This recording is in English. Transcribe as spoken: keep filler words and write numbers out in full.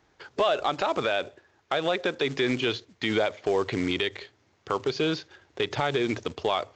But on top of that, I like that they didn't just do that for comedic purposes. They tied it into the plot